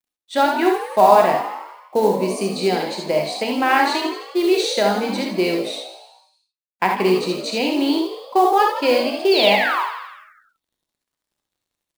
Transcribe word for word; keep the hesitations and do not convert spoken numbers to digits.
Jogue-o fora. Curve-se diante desta imagem e me chame de Deus. Acredite em mim como aquele que é.